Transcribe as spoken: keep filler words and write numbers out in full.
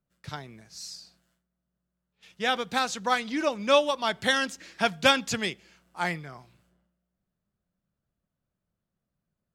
kindness. Yeah, but Pastor Brian, you don't know what my parents have done to me. I know.